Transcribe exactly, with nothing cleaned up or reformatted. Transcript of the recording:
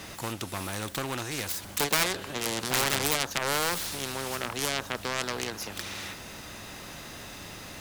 con Tupamay. Doctor, buenos días. ¿Qué tal? Eh, muy buenos días a vos y muy buenos días a toda la audiencia.